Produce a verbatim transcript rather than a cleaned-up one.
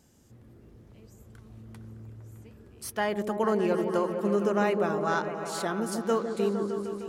伝えるところによると、このドライバーはシャムスド・ディン